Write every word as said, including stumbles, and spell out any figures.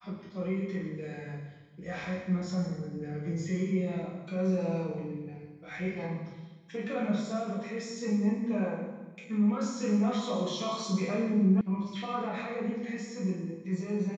بطريقة ال- الإيحاء مثلا والجنسية وكذا والبحي يعني الفكرة نفسها بتحس إن أنت الممثل نفسه أو الشخص بيقلد. لما بتتفرج على الحاجة دي بتحس بالابتزاز